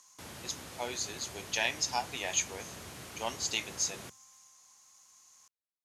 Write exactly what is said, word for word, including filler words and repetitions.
His proposers were James Hartley Ashworth, John Stephenson,